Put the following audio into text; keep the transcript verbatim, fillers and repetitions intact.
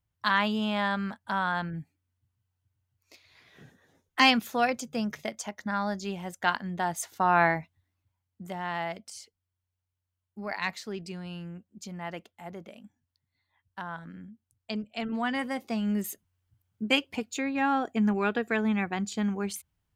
I am, um I am floored to think that technology has gotten thus far that we're actually doing genetic editing. Um, and, and one of the things, big picture, y'all, in the world of early intervention, we're